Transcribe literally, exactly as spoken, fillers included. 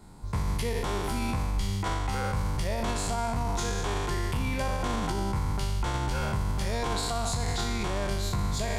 que por fin tienes la noche y la tumbo. Eres tan sexy, eres sexy.